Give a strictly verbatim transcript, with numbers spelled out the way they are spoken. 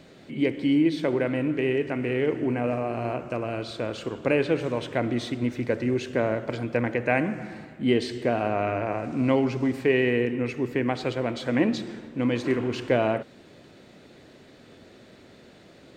I aquí segurament ve també una de les sorpreses o dels canvis significatius que presentem aquest any, i és que no us vull fer, no us vull fer masses avançaments, només dir-vos que